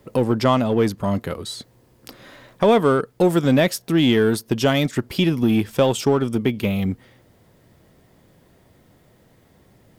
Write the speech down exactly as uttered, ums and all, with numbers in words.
over John Elway's Broncos. However, over the next three years, the Giants repeatedly fell short of the big game.